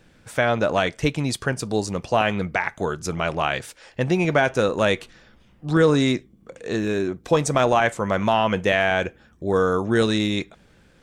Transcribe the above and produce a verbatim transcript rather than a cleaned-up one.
found that like taking these principles and applying them backwards in my life and thinking about the like really uh, points in my life where my mom and dad were really